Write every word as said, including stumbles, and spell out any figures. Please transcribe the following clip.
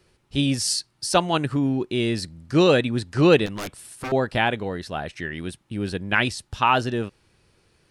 He's someone who is good. He was good in like four categories last year. He was he was a nice, positive